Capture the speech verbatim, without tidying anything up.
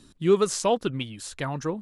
You have assaulted me, you scoundrel.